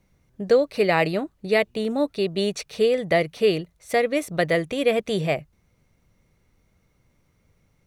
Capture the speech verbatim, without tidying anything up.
दो खिलाड़ियों या टीमों के बीच खेल दर खेल सर्विस बदलती रहती है।